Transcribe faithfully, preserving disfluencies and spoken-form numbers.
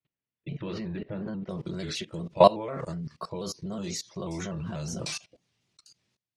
It was independent of electrical power and caused no explosion hazard.